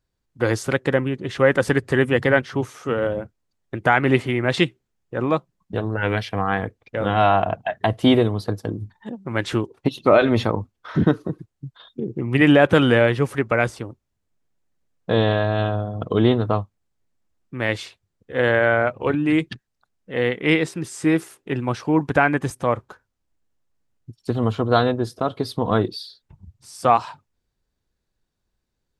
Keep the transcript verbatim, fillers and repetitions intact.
جهزت لك كده مي- شوية أسئلة تريفيا كده نشوف آه، أنت عامل إيه فيه. ماشي. يلا. يلا يا باشا معاك يلا. انا قتيل المسلسل ده. أما نشوف. مفيش سؤال مش هقول. مين اللي قتل جوفري براسيون؟ آه... قولينا طبعا. ماشي. آه، قول لي. آه، إيه اسم السيف المشهور بتاع نيد ستارك؟ السيف المشهور بتاع نيد ستارك اسمه ايس. صح.